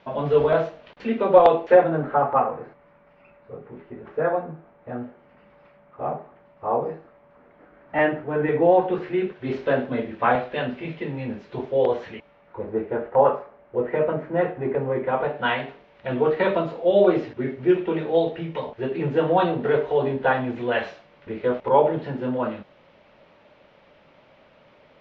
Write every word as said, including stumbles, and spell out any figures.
on the west, sleep about seven and a half hours. So I put here seven and a half hours. And when they go off to sleep, we spend maybe five, ten, fifteen minutes to fall asleep. Because they have thoughts. What happens next, they can wake up at night. And what happens always with virtually all people, that in the morning breath holding time is less. They have problems in the morning.